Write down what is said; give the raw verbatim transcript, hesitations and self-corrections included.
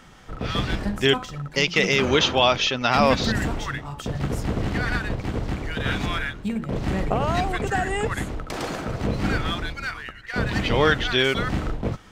Dude, A K A Wish Wash in the house. Oh, look at that is. George, dude.